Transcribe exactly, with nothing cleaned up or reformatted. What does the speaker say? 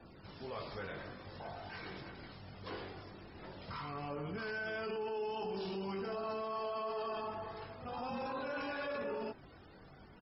kulak veren. Halleluja.